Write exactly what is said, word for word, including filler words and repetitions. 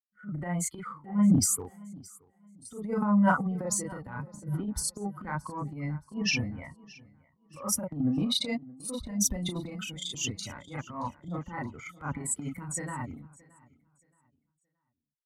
gdańskich humanistów. Studiował na uniwersytetach w Lipsku, Krakowie i Rzymie. W ostatnim mieście Sucheń spędził większość życia jako notariusz w papieskiej kancelarii.